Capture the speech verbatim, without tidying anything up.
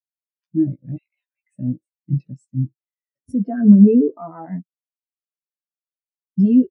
Right, right. Makes sense. Interesting. So, John, when you are, do you